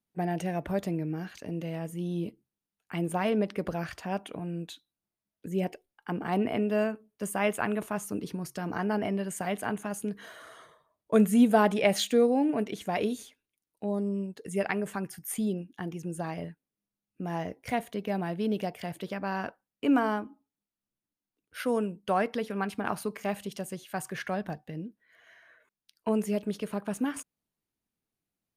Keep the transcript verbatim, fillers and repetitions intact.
bei 'ner Therapeutin gemacht, in der sie ein Seil mitgebracht hat und sie hat am einen Ende des Seils angefasst und ich musste am anderen Ende des Seils anfassen. Und sie war die Essstörung und ich war ich. Und sie hat angefangen zu ziehen an diesem Seil. Mal kräftiger, mal weniger kräftig, aber immer schon deutlich und manchmal auch so kräftig, dass ich fast gestolpert bin. Und sie hat mich gefragt: „Was machst“